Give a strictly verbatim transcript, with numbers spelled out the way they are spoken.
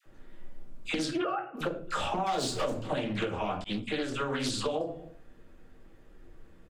is not the cause of playing good hockey. It is the result